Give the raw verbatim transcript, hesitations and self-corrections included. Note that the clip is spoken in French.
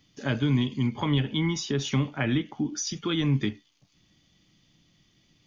a donné une première initiation à l'éco-citoyenneté.